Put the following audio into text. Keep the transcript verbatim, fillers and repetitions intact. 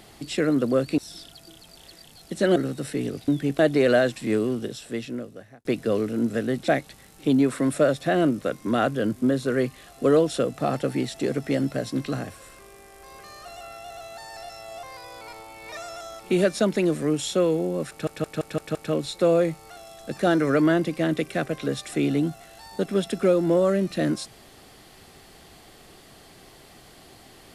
and the working. It's an of the field, and people idealized view, this vision of the happy golden village. In fact, he knew from first hand that mud and misery were also part of East European peasant life. He had something of Rousseau, of Tolstoy, a kind of romantic anti-capitalist feeling that was to grow more intense.